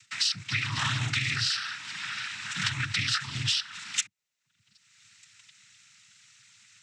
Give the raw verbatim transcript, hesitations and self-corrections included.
Simply allow these to be rules.